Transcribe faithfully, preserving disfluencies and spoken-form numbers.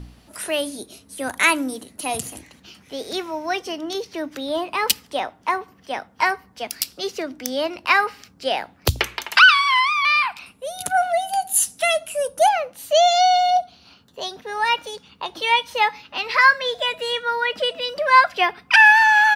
Crazy, so I need to tell you something. The evil wizard needs to be in elf jail, elf jail, elf jail, needs to be in elf jail. Ah! The evil wizard strikes again, see? Thanks for watching X O X O, and help me get the evil wizard into elf jail. Ah!